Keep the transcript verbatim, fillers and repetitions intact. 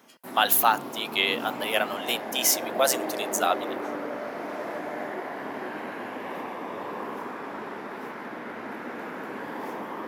malfatti che erano lentissimi, quasi inutilizzabili.